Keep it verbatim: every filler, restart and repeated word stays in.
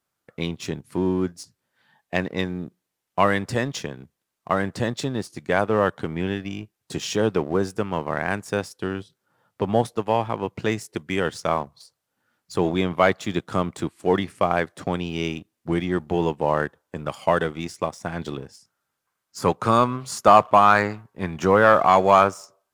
ancient foods, and in our intention. Our intention is to gather our community, to share the wisdom of our ancestors, but most of all, have a place to be ourselves. So we invite you to come to forty-five twenty-eight Whittier Boulevard in the heart of East Los Angeles. So come, stop by, enjoy our awas,